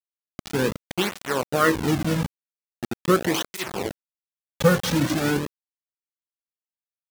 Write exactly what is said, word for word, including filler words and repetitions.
to keep your heart open. The Turkish people, Turks who